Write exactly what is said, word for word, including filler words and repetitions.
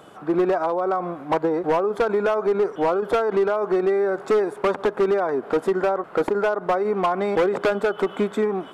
दिलेल्या अहवालामध्ये वाळूचा लिलाव गेले वाळूचा लिलाव गेल्याचे स्पष्ट केले आहे. तहसीलदार तहसीलदार बाई माने वरिष्ठांच्या चुकीची